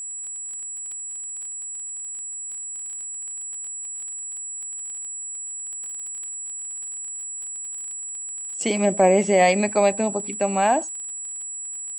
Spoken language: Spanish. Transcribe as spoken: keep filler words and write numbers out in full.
Sí, me parece. Ahí me comentas un poquito más